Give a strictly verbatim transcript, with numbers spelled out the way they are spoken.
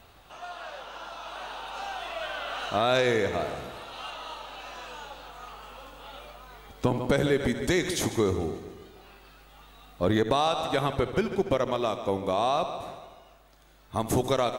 हाय हाय, तुम पहले भी देख चुके हो और ये बात यहां पे बिल्कुल बरमला कहूंगा। आप हम फुकरा